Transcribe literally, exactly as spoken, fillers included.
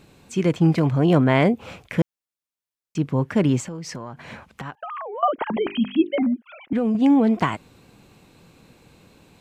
机的听众朋友们，可以博客里搜索打，用英文打